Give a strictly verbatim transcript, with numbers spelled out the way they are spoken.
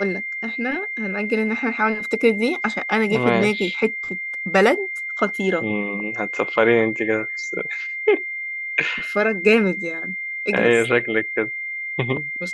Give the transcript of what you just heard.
اقول لك احنا هنأجل ان احنا نحاول نفتكر دي عشان انا جه في دماغي ماشي. حتة بلد خطيرة. مم، هتسفريني انت كده بس- فرق جامد يعني. ايه اجهز. شكلك كده. بص